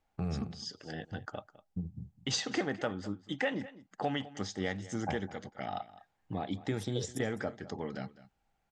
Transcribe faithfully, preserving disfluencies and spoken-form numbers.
そうでうん。すよね。なんか、うん。一生懸命多分そう、いかにコミットしてやり続けるかとか、まあ一定の品質でやるかっていうところであっ